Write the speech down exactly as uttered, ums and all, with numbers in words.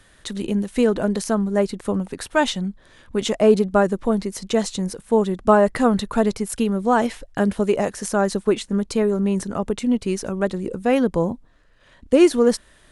in the field under some related form of expression, which are aided by the pointed suggestions afforded by a current accredited scheme of life, and for the exercise of which the material means and opportunities are readily available, these will